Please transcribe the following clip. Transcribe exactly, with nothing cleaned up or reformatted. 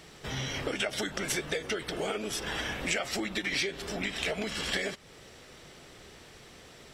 Eu já fui presidente oito anos, já fui dirigente político há muito tempo.